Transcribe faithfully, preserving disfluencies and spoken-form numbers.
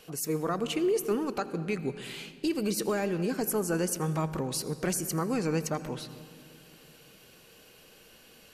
до своего рабочего места, ну, вот так вот бегу. И вы говорите: ой, Алена, я хотела задать вам вопрос. Вот, простите, могу я задать вопрос?